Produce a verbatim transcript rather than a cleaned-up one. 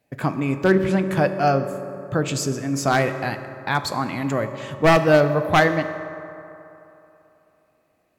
the company, thirty percent cut of purchases inside apps on Android. Well, the requirement